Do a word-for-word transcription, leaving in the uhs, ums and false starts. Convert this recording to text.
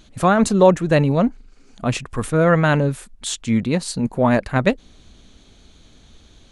If I am to lodge with anyone, I should prefer a man of studious and quiet habit,